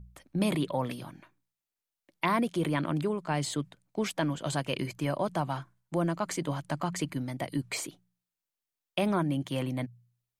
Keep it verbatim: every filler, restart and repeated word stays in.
Meriolion. Äänikirjan on julkaissut kustannusosakeyhtiö Otava vuonna kaksituhattakaksikymmentäyksi. Englanninkielinen